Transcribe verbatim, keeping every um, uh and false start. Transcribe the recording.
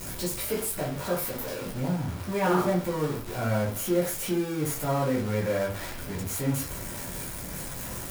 just fits them perfectly. Yeah. Yeah. For example, uh, T X T started with uh, with synth